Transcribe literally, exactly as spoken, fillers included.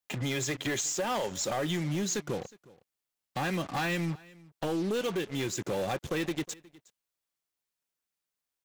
music yourselves. Are you musical? I'm I'm a little bit musical. I play the guitar.